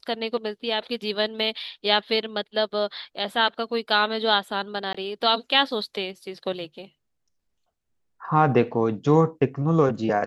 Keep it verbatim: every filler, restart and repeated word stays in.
करने को मिलती है आपके जीवन में, या फिर मतलब अ, ऐसा आपका कोई काम है जो आसान बना रही है, तो आप क्या सोचते हैं इस चीज को लेके? हाँ देखो, जो टेक्नोलॉजी आ